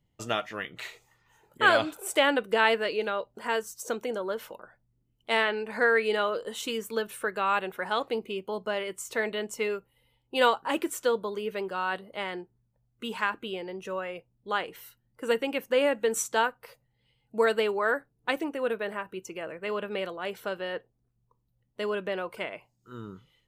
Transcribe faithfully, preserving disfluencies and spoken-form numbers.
does not drink. You know? Um, stand-up guy that, you know, has something to live for. And her, you know, she's lived for God and for helping people, but it's turned into, you know, I could still believe in God and be happy and enjoy life. Because I think if they had been stuck where they were, I think they would have been happy together. They would have made a life of it. They would have been okay. Mm.